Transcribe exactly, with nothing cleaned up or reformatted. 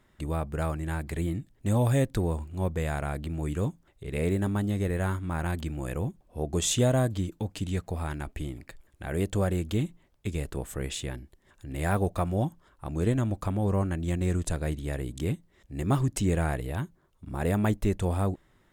wa brown na green nihohetwo ng'ombe ya rangi mũiro ĩrĩa ĩrĩ na manyegerera ma rangi mwerũ, hongo cia rangi ũkirie kũhana pink, na rĩtwa rĩngĩ igetwo Fresian. Nĩ ya gũkamwo amu ĩrĩ na mũkamo ũronania nĩ ĩrutaga iria rĩingĩ, nĩ mahuti ĩrarĩa marĩa maitĩtwo hau